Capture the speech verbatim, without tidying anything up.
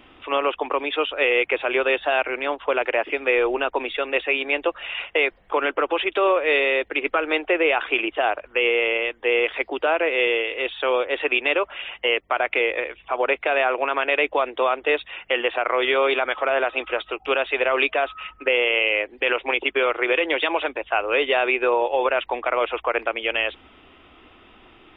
Uno de los compromisos eh, que salió de esa reunión fue la creación de una comisión de seguimiento eh, con el propósito eh, principalmente de agilizar, de, de ejecutar eh, eso, ese dinero eh, para que favorezca de alguna manera y cuanto antes el desarrollo y la mejora de las infraestructuras hidráulicas de, de los municipios ribereños. Ya hemos empezado, ¿eh? Ya ha habido obras con cargo de esos cuarenta millones